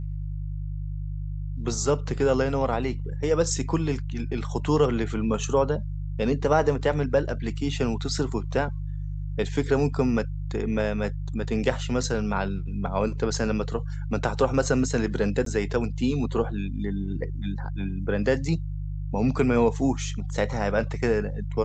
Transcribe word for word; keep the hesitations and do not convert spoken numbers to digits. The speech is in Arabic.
بالظبط كده، الله ينور عليك. هي بس كل ال- الخطوره اللي في المشروع ده، يعني انت بعد ما تعمل بقى الابلكيشن وتصرف وبتاع، الفكره ممكن ما ت- ما ما, ت- ما تنجحش مثلا مع ال... مع انت مثلا لما تروح، ما انت هتروح مثلا مثلا لبراندات زي تاون تيم وتروح لل... لل... للبراندات دي، ما هو ممكن ما يوافقوش، انت ساعتها هيبقى انت كده